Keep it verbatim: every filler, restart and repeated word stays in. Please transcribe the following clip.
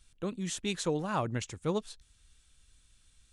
Don't you speak so loud, Mister Phillips.